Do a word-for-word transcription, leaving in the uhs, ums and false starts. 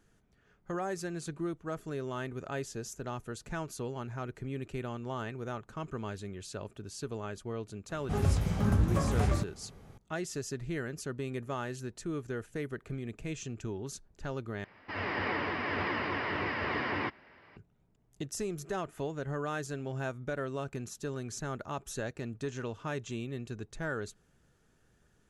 Horizon is a group roughly aligned with ISIS that offers counsel on how to communicate online without compromising yourself to the civilized world's intelligence and police services. ISIS adherents are being advised that two of their favorite communication tools, Telegram. It seems doubtful that Horizon will have better luck instilling sound OPSEC and digital hygiene into the terrorist